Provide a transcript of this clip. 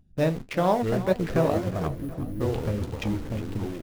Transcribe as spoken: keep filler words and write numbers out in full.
Then Charles had better tell us about your age, you think.